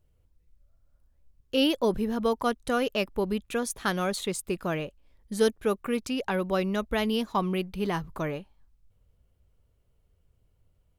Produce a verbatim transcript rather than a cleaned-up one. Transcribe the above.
এই অভিভাৱকত্বই এক পবিত্ৰ স্থানৰ সৃষ্টি কৰে য'ত প্ৰকৃতি আৰু বন্যপ্ৰাণীয়ে সমৃদ্ধি লাভ কৰে।